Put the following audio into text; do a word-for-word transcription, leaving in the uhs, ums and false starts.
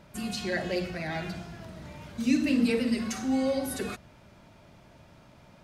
Each here at Lakeland, you've been given the tools to